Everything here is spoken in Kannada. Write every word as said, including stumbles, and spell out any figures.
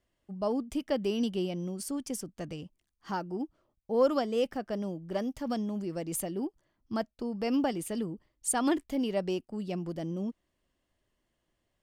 ಬೌದ್ಧಿಕ ದೇಣಿಗೆಯನ್ನು ಸೂಚಿಸುತ್ತದೆ ಹಾಗೂ ಓರ್ವ ಲೇಖಕನು ಗ್ರಂಥವನ್ನು ವಿವರಿಸಲು ಮತ್ತು ಬೆಂಬಲಿಸಲು ಸಮರ್ಥನಿರಬೇಕು ಎಂಬುದನ್ನು